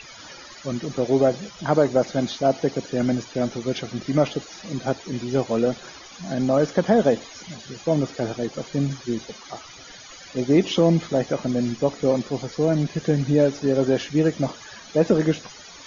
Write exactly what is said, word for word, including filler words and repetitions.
Und unter Robert Habeck war Sven Staatssekretär im Ministerium für Wirtschaft und Klimaschutz und hat in dieser Rolle ein neues Kartellrecht, die Reform des Kartellrechts, auf den Weg gebracht. Ihr seht schon, vielleicht auch in den Doktor- und Professorentiteln hier, es wäre sehr schwierig, noch bessere Gespräche